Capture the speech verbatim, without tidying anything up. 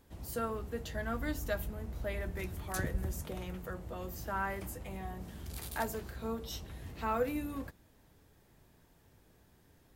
So the turnovers definitely played a big part in this game for both sides, and as a coach, how do you